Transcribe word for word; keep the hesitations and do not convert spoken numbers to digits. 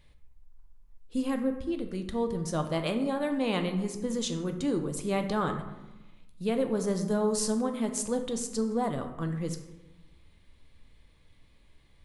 He had repeatedly told himself that any other man in his position would do as he had done, yet it was as though someone had slipped a stiletto under his